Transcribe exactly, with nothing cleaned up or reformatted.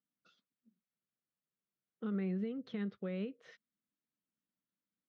Amazing. Can't wait.